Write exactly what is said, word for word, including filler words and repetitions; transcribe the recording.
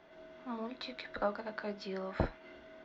мультики про крокодилов